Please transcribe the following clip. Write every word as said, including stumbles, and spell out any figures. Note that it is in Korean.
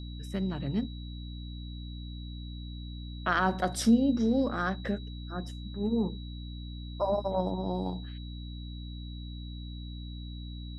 센 날에는? 아, 아, 아, 중부. 아, 그, 아, 중부. 어,